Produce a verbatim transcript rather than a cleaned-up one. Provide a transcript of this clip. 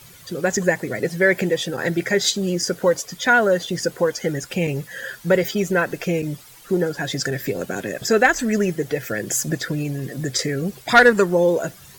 That's exactly right. It's very conditional. And because she supports T'Challa, she supports him as king. But if he's not the king, who knows how she's going to feel about it. So that's really the difference between the two. Part of the role of